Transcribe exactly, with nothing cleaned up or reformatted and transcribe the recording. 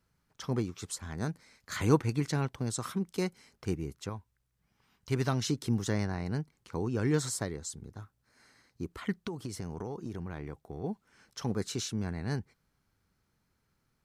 천구백육십사 년 가요 백일장을 통해서 함께 데뷔했죠. 데뷔 당시 김 부자의 나이는 겨우 열여섯 살이었습니다. 이 팔도 기생으로 이름을 알렸고 천구백칠십 년에는